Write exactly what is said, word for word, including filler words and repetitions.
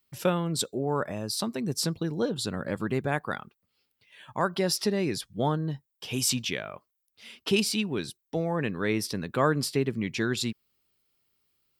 phones, or as something that simply lives in our everyday background. Our guest today is one Casey Joe. Casey was born and raised in the Garden State of New Jersey.